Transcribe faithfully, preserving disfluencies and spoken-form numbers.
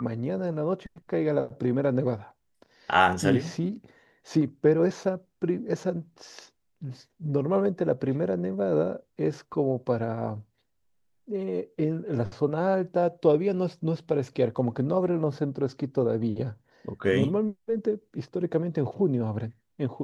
mañana en la noche caiga la primera nevada. Ah, ¿en Y serio? sí, sí, pero esa, pri- esa s- s- normalmente la primera nevada es como para eh, en la zona alta, todavía no es, no es para esquiar, como que no abren los centros de esquí todavía. Ok. Normalmente, históricamente en junio abren. En